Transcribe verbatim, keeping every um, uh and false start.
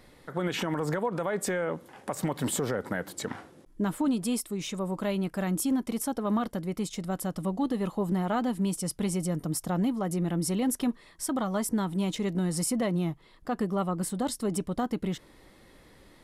Как мы начнем разговор, давайте посмотрим сюжет на эту тему. На фоне действующего в Украине карантина тридцатого марта две тысячи двадцатого года Верховная Рада вместе с президентом страны Владимиром Зеленским собралась на внеочередное заседание. Как и глава государства, депутаты пришли...